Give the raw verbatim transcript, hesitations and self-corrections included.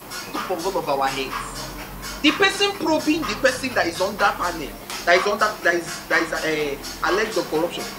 top of all of our heads. The person probing the person that is on that panel, that is on that, that is, that is uh, alleged of corruption,